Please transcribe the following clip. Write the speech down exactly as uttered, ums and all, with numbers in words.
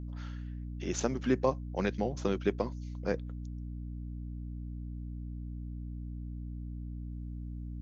Et ça me plaît pas, honnêtement, ça me plaît pas. Ouais.